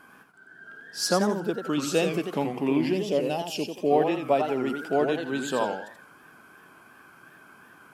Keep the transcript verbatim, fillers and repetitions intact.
Some of the presented conclusions are not supported by the reported result.